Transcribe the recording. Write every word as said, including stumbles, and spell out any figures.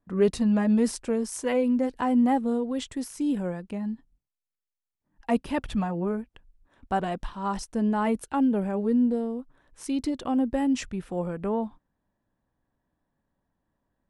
written my mistress saying that I never wish to see her again. I kept my word, but I passed the nights under her window, seated on a bench before her door.